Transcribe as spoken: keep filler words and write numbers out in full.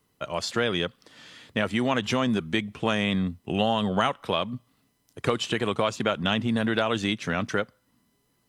Australia. Now, if you want to join the Big Plane Long Route Club, a coach ticket will cost you about nineteen hundred dollars each, round trip.